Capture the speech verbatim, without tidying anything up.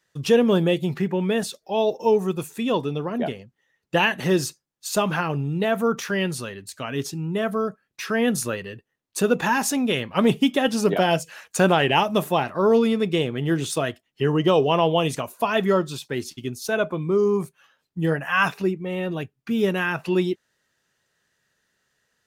legitimately making people miss all over the field in the run yeah. game. That has somehow never translated, Scott. It's never translated to the passing game. I mean, he catches a yeah. pass tonight out in the flat early in the game, and you're just like, here we go, one-on-one. He's got five yards of space. He can set up a move. You're an athlete, man. Like, be an athlete.